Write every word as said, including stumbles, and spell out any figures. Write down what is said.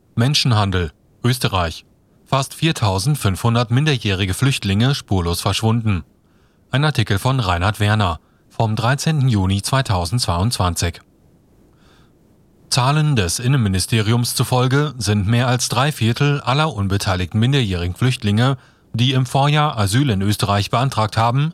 Menschenhandel, Österreich. Fast viertausendfünfhundert minderjährige Flüchtlinge spurlos verschwunden. Ein Artikel von Reinhard Werner vom dreizehnten Juni zweitausendzweiundzwanzig. Zahlen des Innenministeriums zufolge sind mehr als drei Viertel aller unbeteiligten minderjährigen Flüchtlinge, die im Vorjahr Asyl in Österreich beantragt haben,